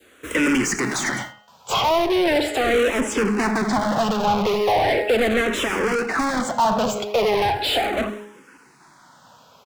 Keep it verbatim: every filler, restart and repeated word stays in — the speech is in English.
in the music industry. Tell me your story as you've never told anyone before, in a nutshell. Like, how is August in a nutshell?